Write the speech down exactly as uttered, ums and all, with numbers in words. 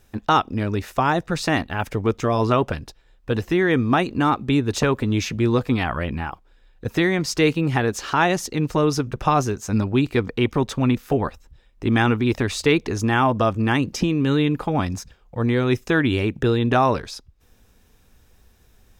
and up nearly five percent after withdrawals opened. But Ethereum might not be the token you should be looking at right now. Ethereum staking had its highest inflows of deposits in the week of April twenty-fourth. The amount of Ether staked is now above nineteen million coins, or nearly thirty-eight billion dollars.